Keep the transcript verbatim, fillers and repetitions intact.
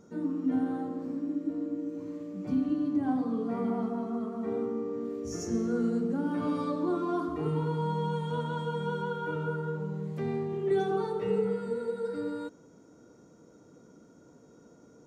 Di dalam segala hal,